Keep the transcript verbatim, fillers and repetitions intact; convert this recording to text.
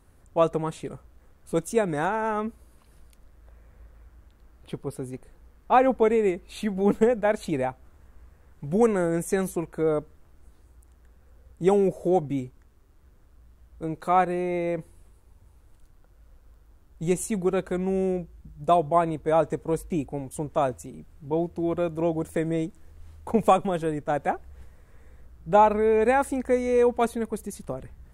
o altă mașină. Soția mea, ce pot să zic, are o părere și bună, dar și rea. Bună în sensul că e un hobby în care e sigură că nu dau banii pe alte prostii, cum sunt alții. Băutură, droguri, femei, cum fac majoritatea. Dar rea fiindcă e o pasiune costisitoare.